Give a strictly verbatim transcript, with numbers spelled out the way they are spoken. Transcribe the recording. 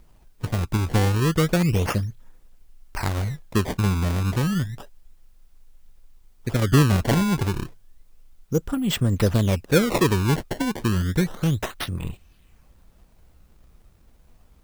I'll be void of ambition. Power gives me no enjoyment. If I do not argue, the punishment of an adversity is totally indifferent to me.